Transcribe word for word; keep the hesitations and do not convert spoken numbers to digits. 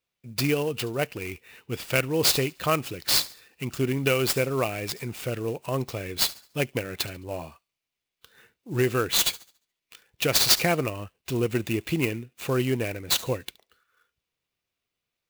deal directly with federal-state conflicts, including those that arise in federal enclaves like maritime law. Reversed. Justice Kavanaugh delivered the opinion for a unanimous court.